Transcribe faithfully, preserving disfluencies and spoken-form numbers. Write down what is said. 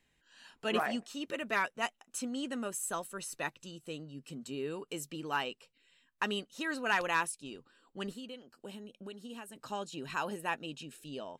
But right. if you keep it about that, to me, the most self-respect-y thing you can do is be like, I mean, here's what I would ask you. When he didn't, when, when he hasn't called you, how has that made you feel?